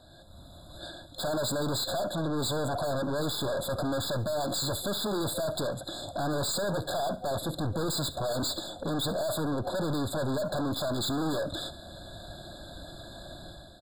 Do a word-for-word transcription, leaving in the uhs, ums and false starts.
China's latest cut to the reserve requirement ratio for commercial banks is officially effective, and will slow the cut by fifty basis points, aims at offering liquidity for the upcoming Chinese New Year.